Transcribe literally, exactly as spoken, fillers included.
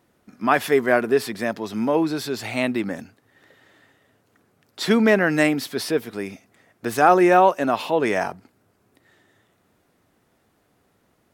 My favorite out of this example is Moses' handyman. Two men are named specifically, Bezaleel and Aholiab.